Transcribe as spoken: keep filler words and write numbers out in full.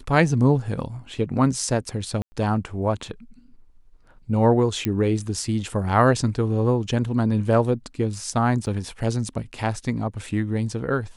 Despise the molehill, she at once sets herself down to watch it. Nor will she raise the siege for hours until the little gentleman in velvet gives signs of his presence by casting up a few grains of earth.